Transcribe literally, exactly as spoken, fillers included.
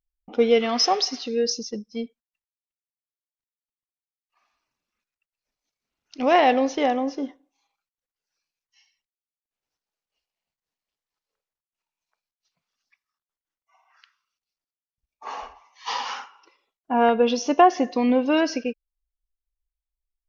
On peut y aller ensemble si tu veux, si ça te dit. Ouais, allons-y, allons-y. Euh, bah, je sais pas, c'est ton neveu, c'est quelque...